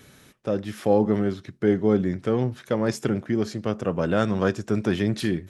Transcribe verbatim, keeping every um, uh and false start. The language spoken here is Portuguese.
tá de folga mesmo que pegou ali. Então fica mais tranquilo assim para trabalhar, não vai ter tanta gente